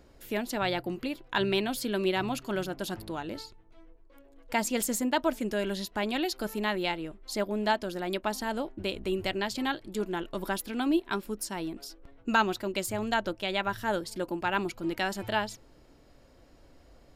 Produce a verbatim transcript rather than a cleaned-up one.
se vaya a cumplir, al menos si lo miramos con los datos actuales. Casi el sesenta por ciento de los españoles cocina a diario, según datos del año pasado de The International Journal of Gastronomy and Food Science. Vamos, que aunque sea un dato que haya bajado si lo comparamos con décadas atrás,